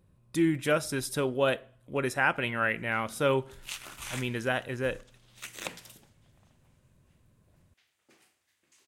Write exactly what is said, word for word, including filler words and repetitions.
do justice to what what is happening right now. So, I mean, is that is that